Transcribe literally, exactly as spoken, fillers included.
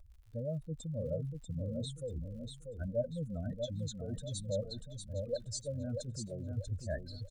Day after tomorrow, tomorrow is full, and at midnight you must go to the spot and get the stone out of the wall out of the cave.